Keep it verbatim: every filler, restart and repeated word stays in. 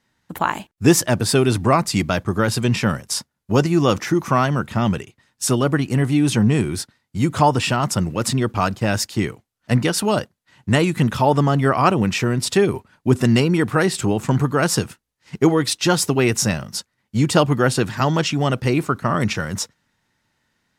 Apply. This episode is brought to you by Progressive Insurance. Whether you love true crime or comedy, celebrity interviews or news, you call the shots on what's in your podcast queue. And guess what? Now you can call them on your auto insurance too with the Name Your Price tool from Progressive. It works just the way it sounds. You tell Progressive how much you want to pay for car insurance,